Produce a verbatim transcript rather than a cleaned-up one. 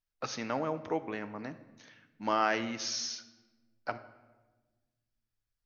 assim, não é um problema, né? Mas